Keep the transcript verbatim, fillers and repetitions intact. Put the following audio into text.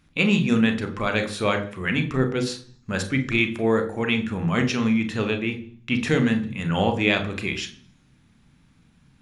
Any unit of product sought for any purpose must be paid for according to a marginal utility determined in all the application.